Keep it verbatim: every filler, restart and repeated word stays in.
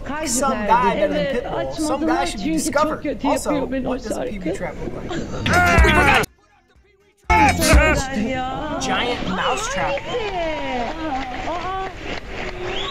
Some guy better than Pitbull. Some guy should be discovered. Also, what does a P B trap look like? We forgot. Giant mouse trap.